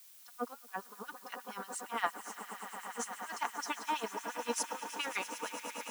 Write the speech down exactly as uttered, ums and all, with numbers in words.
Donald looked at him askance. His thought ascertained whether he spoke seriously.